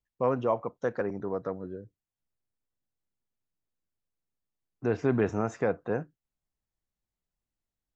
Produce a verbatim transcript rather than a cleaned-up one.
पवन job कब तक करेंगी तो बता मुझे। तो इसलिए बिजनेस करते हैं।